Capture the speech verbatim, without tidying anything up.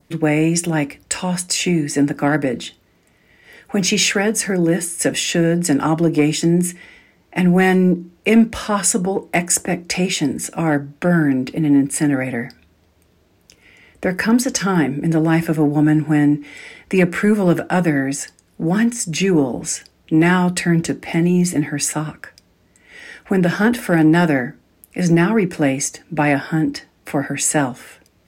ways like tossed shoes in the garbage. When she shreds her lists of shoulds and obligations, and when impossible expectations are burned in an incinerator. There comes a time in the life of a woman when the approval of others, once jewels, now turn to pennies in her sock, when the hunt for another is now replaced by a hunt for herself.